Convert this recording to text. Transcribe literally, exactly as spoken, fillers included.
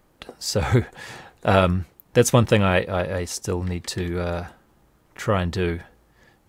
So um, that's one thing I, I, I still need to uh, try and do,